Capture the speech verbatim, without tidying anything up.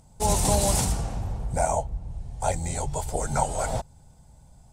Going. Now, I kneel before no one.